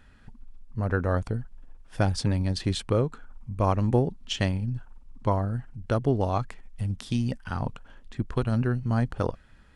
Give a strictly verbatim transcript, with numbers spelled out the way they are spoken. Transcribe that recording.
muttered Arthur, fastening as he spoke, bottom bolt, chain, bar, double lock, and key out to put under my pillow.